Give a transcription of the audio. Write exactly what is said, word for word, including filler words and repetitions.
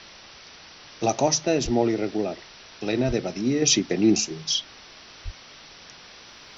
La costa és molt irregular, plena de badies i penínsules.